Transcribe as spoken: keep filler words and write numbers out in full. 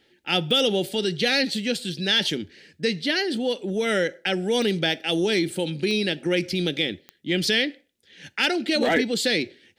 available for the Giants to just to snatch him. The Giants were, were a running back away from being a great team again. You know what I'm saying? I don't care what right. people say.